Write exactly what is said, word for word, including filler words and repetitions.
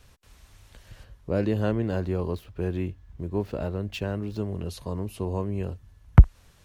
ولی همین علی آقا سوپری میگفت الان چند روزه مونس خانم صبحا میاد.